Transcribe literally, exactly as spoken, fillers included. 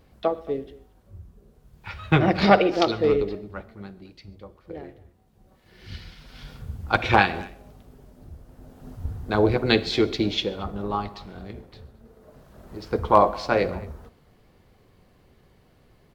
Dog food. I can't eat dog food. I wouldn't recommend eating dog food. No. Okay. Now we have noticed your t-shirt on a lighter note. It's the Clark sale.